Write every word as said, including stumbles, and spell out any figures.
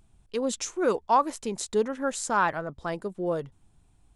It was true. Augustine stood at her side on the plank of wood.